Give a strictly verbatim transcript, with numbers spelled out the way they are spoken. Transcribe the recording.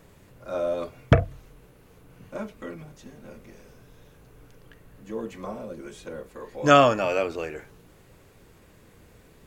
Uh, that's pretty much it, I guess. George Miley was there for a while. No, no, that was later.